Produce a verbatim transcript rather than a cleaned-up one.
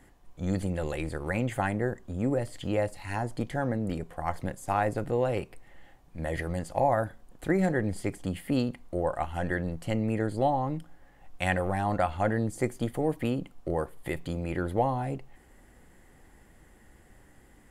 Using the laser rangefinder, U S G S has determined the approximate size of the lake. Measurements are three hundred sixty feet or one hundred ten meters long and around one hundred sixty-four feet or fifty meters wide.